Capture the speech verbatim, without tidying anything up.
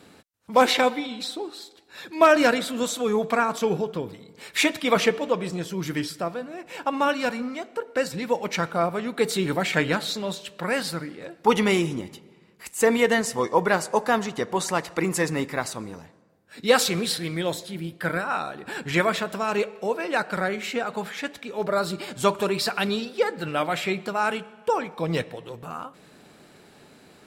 Vaša výsosť. Maliari sú so svojou prácou hotoví. Všetky vaše podobizne sú už vystavené a maliari netrpezlivo očakávajú, keď si ich vaša jasnosť prezrie. Poďme ich hneď. Chcem jeden svoj obraz okamžite poslať princeznej Krasomile. Ja si myslím, milostivý kráľ, že vaša tvár je oveľa krajšia ako všetky obrazy, zo ktorých sa ani jedna vašej tvári toľko nepodobá.